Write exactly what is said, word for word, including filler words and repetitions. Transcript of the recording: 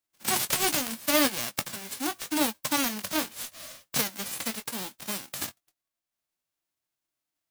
Cascading failure becomes much more commonplace to this critical point.